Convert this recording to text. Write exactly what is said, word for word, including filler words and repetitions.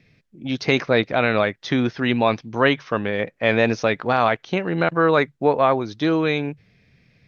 you take like, I don't know, like two, three month break from it, and then it's like, wow, I can't remember like what I was doing.